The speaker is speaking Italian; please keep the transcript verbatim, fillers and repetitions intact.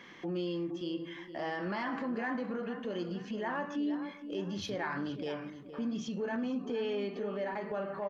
documenti, eh, ma è anche un grande produttore di filati e di ceramiche, quindi sicuramente troverai qualcosa